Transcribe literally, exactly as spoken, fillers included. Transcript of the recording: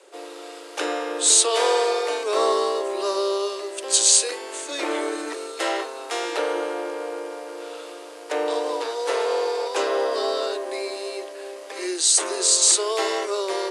song of love to sing for you. All I need is this song.